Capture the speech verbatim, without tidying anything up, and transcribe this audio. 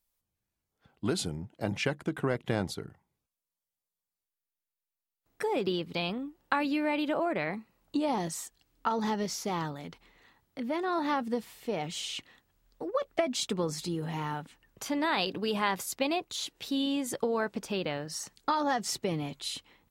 Listen and check the correct answer. Good evening. Are you ready to order? Yes, I'll have a salad. Then I'll have the fish. What vegetables do you have? Tonight we have spinach, peas, or potatoes. I'll have spinach.